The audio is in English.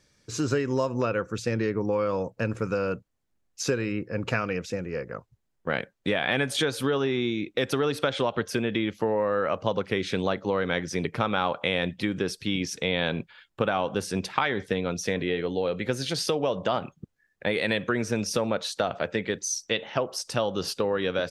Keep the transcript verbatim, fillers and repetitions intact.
This is a love letter for San Diego Loyal and for the city and county of San Diego. Right. Yeah. And it's just really, it's a really special opportunity for a publication like Glory Magazine to come out and do this piece and put out this entire thing on San Diego Loyal, because it's just so well done. And it brings in so much stuff. I think it's, it helps tell the story of S